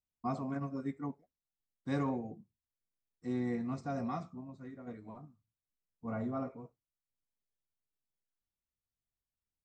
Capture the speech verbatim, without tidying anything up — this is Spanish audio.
Más o menos así creo que. Pero eh, no está de más, vamos a ir averiguando. Por ahí va la cosa.